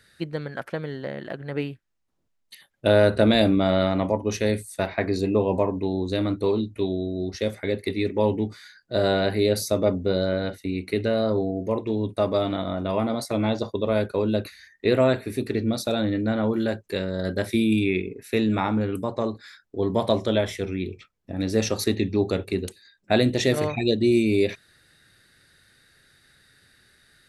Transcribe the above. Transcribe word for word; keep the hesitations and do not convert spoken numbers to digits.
جدا من الافلام ال- الاجنبيه. آه، تمام. آه، انا برضو شايف حاجز اللغة برضو زي ما انت قلت، وشايف حاجات كتير برضو آه هي السبب آه في كده. وبرضو طب انا لو انا مثلا عايز اخد رأيك، اقول لك ايه رأيك في فكرة مثلا ان انا اقول لك آه ده في فيلم عامل البطل والبطل طلع شرير، يعني زي شخصية الجوكر كده. هل انت شايف اه، الحاجة دي